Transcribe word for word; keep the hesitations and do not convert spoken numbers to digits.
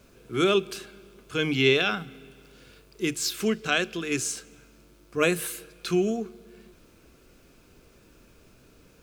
world premiere. Its full title is Breath two,